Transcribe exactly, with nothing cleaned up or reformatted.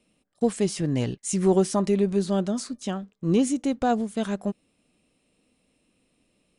professionnels. Si vous ressentez le besoin d'un soutien, n'hésitez pas à vous faire accompagner.